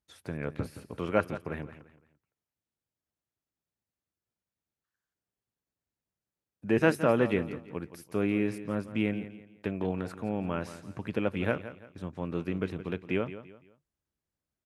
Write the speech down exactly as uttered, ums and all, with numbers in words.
sostener otros, otros gastos, por ejemplo. De esas estaba leyendo. Ahorita estoy es más bien, tengo unas como más, un poquito a la fija, que son fondos de inversión colectiva.